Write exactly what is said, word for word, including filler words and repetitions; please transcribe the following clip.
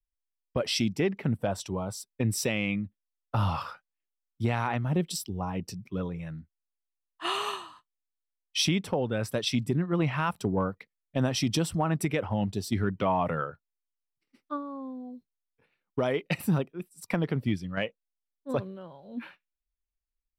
But she did confess to us in saying, oh, yeah, I might have just lied to Lillian. She told us that she didn't really have to work and that she just wanted to get home to see her daughter. Oh. Right? It's like, it's kind of confusing, right? It's oh, like, no.